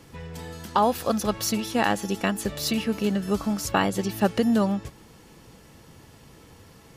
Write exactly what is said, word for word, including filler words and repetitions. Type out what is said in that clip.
auf unsere Psyche, also die ganze psychogene Wirkungsweise, die Verbindung